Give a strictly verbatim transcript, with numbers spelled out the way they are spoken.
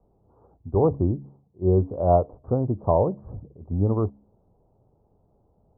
Dorothy is at Trinity College at the University.